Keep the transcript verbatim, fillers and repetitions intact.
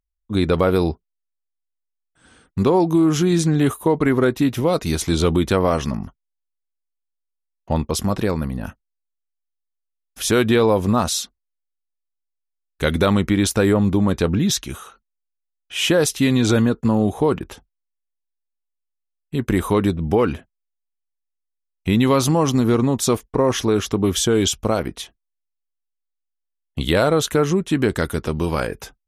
и добавил: «Долгую жизнь легко превратить в ад, если забыть о важном». Он посмотрел на меня. «Все дело в нас. Когда мы перестаем думать о близких, счастье незаметно уходит. И приходит боль. И невозможно вернуться в прошлое, чтобы все исправить. Я расскажу тебе, как это бывает.